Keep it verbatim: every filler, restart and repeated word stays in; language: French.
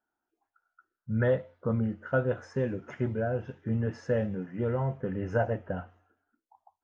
Mais, comme ils traversaient le criblage, une scène violente les arrêta.